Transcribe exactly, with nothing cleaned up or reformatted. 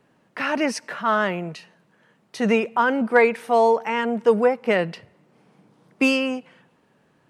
God is kind to the ungrateful and the wicked. Be